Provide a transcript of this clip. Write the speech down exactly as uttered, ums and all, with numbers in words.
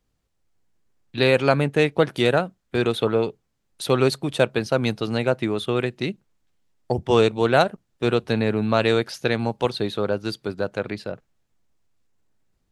Leer la mente de cualquiera, pero solo, solo escuchar pensamientos negativos sobre ti. O poder volar, pero tener un mareo extremo por seis horas después de aterrizar.